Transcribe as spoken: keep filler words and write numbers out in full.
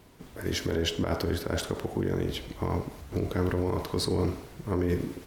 elismerést, bátorítást kapok ugyanígy a munkámra vonatkozóan, ami